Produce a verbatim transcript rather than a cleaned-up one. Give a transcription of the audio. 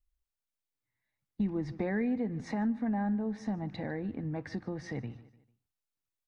He was buried in San Fernando Cemetery in Mexico City.